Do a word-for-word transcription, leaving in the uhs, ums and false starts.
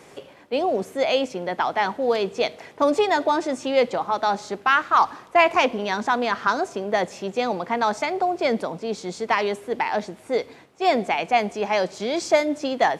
零五四 A 型的导弹护卫舰。统计呢，光是七月九号到十八号在太平洋上面航行的期间，我们看到山东舰总计实施大约四百二十次舰载战机还有直升机的